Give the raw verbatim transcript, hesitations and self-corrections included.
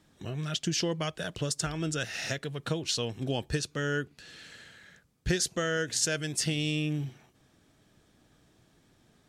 I'm not too sure about that. Plus, Tomlin's a heck of a coach. So I'm going Pittsburgh. Pittsburgh seventeen.